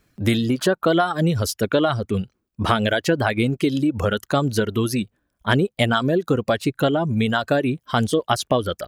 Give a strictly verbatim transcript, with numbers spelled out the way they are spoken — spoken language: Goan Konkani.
दिल्लीच्या कला आनी हस्तकला हातूंत, भांगराच्या धागेन केल्लीं भरतकाम जरदोझी आनी एनामेल करपाची कला मीनाकारी हांचो आस्पाव जाता.